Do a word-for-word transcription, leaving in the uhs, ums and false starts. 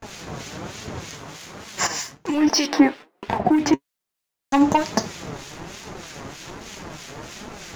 мультики кукутики компот